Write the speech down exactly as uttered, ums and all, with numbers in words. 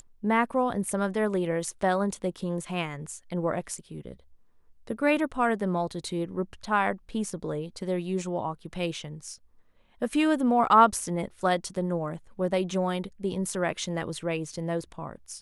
Mackerel and some of their leaders fell into the king's hands and were executed. The greater part of the multitude retired peaceably to their usual occupations. A few of the more obstinate fled to the north, where they joined the insurrection that was raised in those parts.